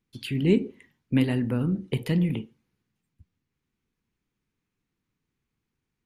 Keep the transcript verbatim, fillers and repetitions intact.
Intitulé ', mais l'album est annulé.